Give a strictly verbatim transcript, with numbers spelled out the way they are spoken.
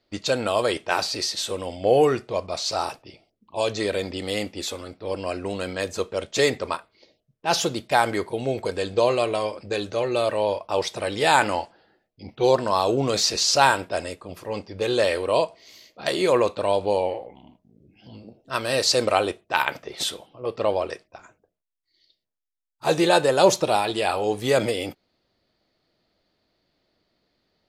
diciannove i tassi si sono molto abbassati. Oggi i rendimenti sono intorno all'uno virgola cinque per cento, ma il tasso di cambio comunque del dollaro, del dollaro australiano intorno a uno virgola sessanta nei confronti dell'euro, io lo trovo, a me sembra allettante, insomma, lo trovo allettante. Al di là dell'Australia, ovviamente,